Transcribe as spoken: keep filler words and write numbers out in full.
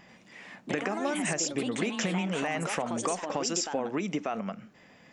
The government has been reclaiming land from golf courses for redevelopment.